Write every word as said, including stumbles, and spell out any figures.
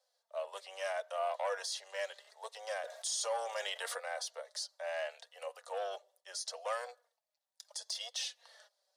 uh, looking at uh, artists' humanity, looking at so many different aspects. And, you know, the goal is to learn, to teach,